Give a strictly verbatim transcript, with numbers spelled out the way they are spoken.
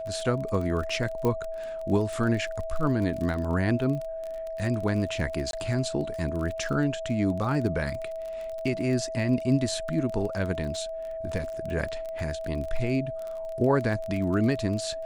The stub of your checkbook will furnish a permanent memorandum, and when the check is canceled and returned to you by the bank, it is an indisputable evidence that the debt has been paid or that the remittance